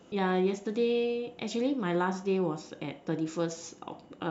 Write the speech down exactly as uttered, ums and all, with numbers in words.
yeah yesterday actually my last day was at thirty first